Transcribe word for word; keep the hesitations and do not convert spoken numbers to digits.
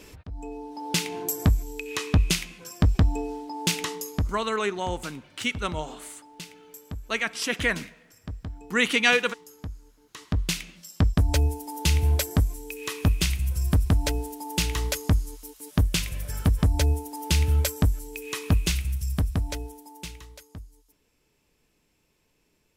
Brotherly love and keep them off. Like a chicken breaking out of